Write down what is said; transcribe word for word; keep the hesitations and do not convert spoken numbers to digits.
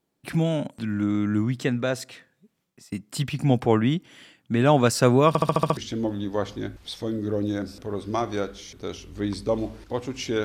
Le, le week-end basque, c'est typiquement pour lui. Mais là, on va savoir. Byście mogli właśnie w swoim gronie porozmawiać, też wyjść z domu, poczuć się